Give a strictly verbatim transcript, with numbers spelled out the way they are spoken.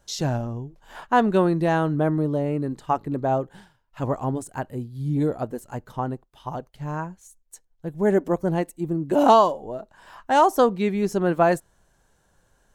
show. I'm going down memory lane and talking about how we're almost at a year of this iconic podcast. Like, where did Brooklyn Heights even go? I also give you some advice